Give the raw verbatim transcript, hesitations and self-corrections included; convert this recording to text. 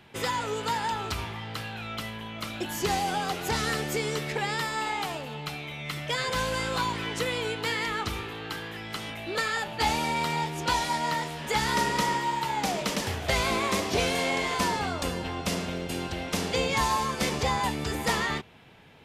It's over. It's your time to cry. Got only one dream now. My fans must die. Thank you. The only justice I